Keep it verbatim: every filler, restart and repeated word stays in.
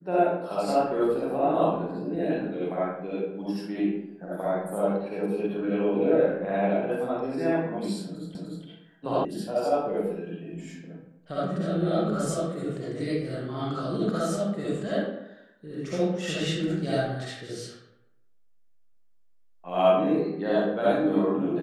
Da kasap köfte falan aldınız mı yani? Böyle farklı uç bir hani farklı farklı köfte türleri oluyor ya. Yani herhalde fantezi yapmamışsınızdır. Hiç kasap köftedir diye düşünüyorum. Tabii tabii abi, kasap köfte direkt yani mangallı kasap köfte, e, çok şaşırdık yani açıkçası. Abi ya ben gördüm